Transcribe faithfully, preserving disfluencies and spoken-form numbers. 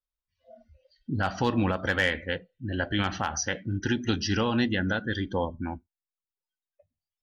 La formula prevede, nella prima fase, un triplo girone di andata e ritorno.